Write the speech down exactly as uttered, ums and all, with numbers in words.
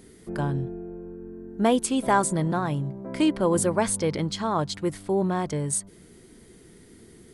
Gun. May two thousand nine, Cooper was arrested and charged with four murders.